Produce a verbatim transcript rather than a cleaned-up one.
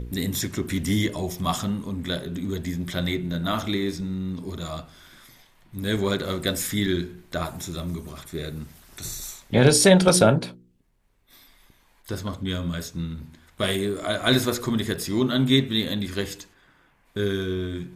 eine Enzyklopädie aufmachen und über diesen Planeten dann nachlesen oder ne, wo halt ganz viel Daten zusammengebracht werden. Das, Ja, das ist sehr interessant. das macht mir am meisten. Bei alles, was Kommunikation angeht, bin ich eigentlich recht äh,